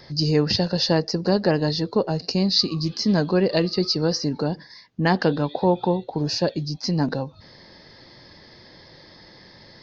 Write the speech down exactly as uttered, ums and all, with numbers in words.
gihe ubushakashatsi bwagaragaje ko akenshi igitsina gore aricyo cyibasirwa n'aka gakoko kurusha igitsina gabo.